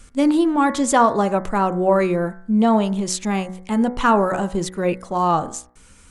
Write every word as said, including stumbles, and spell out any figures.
Then he marches out like a proud warrior, knowing his strength and the power of his great claws.